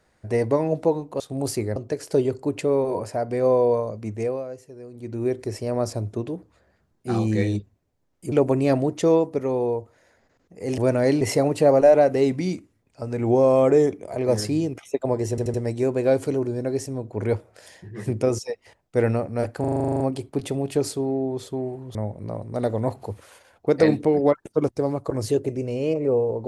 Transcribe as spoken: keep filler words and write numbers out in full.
Te pongo un poco con su música. En contexto, yo escucho, o sea, veo videos a veces de un youtuber que se llama Santutu Ah, ok. y, y lo ponía mucho, pero él, bueno, él decía mucho la palabra Davey, and the water, algo así, Mm, entonces como que se, se me quedó pegado y fue lo primero que se me ocurrió. ujú. Entonces, pero no, no es como que escucho mucho su, su, no, no, no la conozco. Cuéntame un El, poco cuáles son los temas más conocidos que tiene él o